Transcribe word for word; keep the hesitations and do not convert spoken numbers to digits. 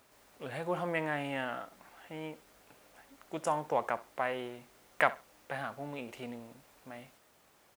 หรือให้กูทำยังไงอ่ะให้กูจองตั๋วกลับไปกลับไปหาพวกมึงอีกทีนึงไหม